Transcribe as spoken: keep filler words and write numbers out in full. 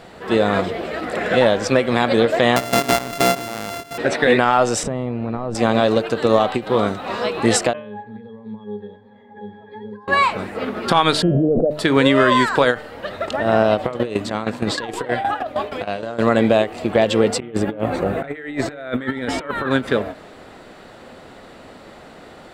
The, um, yeah, just make them happy. They're fans. That's great. You know, I was the same when I was young. I looked up to a lot of people, and these guys. Thomas, who did you look up to when you were a youth player? Uh, probably Jonathan Schaefer, uh, that was running back who graduated two years ago. So. I hear he's uh, maybe going to start for Linfield.